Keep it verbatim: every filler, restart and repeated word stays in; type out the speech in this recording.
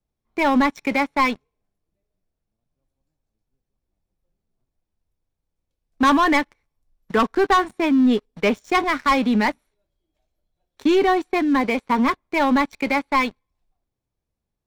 でお待ちください。まもなくろくばん線に列車が入ります。黄色い線まで下がってお待ちください。